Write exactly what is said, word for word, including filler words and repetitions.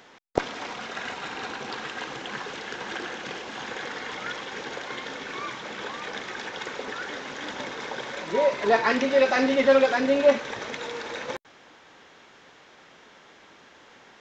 Ye, lihat anjingnya, lihat anjingnya, coba lihat anjingnya.